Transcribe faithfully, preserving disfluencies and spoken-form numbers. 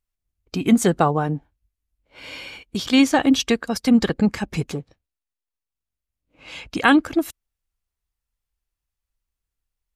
Die Inselbauern. Ich lese ein Stück aus dem dritten Kapitel. Die Ankunft